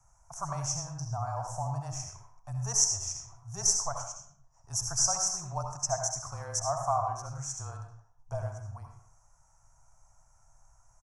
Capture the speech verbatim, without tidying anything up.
Affirmation and denial form an issue, and this issue, this question, is precisely what the text declares our fathers understood better than we.